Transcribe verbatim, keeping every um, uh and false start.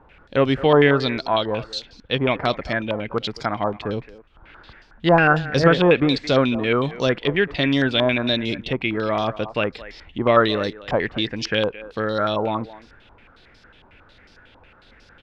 It'll be four years in August, if you don't count the pandemic, which is kind of hard to. Yeah. Especially it being so new. Like, if you're ten years in and then you take a year off, it's like you've already, like, cut your teeth and shit for a long